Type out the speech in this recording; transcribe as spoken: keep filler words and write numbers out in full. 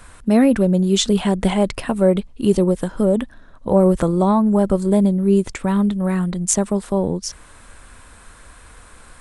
Married women usually had the head covered either with a hood or with a long web of linen wreathed round and round in several folds.